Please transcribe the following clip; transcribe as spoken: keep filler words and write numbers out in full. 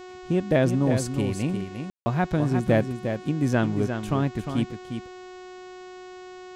Here there's no scaling. What happens is that InDesign will try to keep